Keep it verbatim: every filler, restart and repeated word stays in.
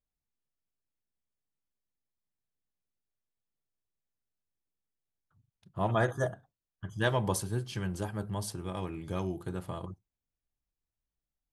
اه، ما هتلاقي هتلاقي ما اتبسطتش من زحمة مصر بقى والجو وكده فقلت.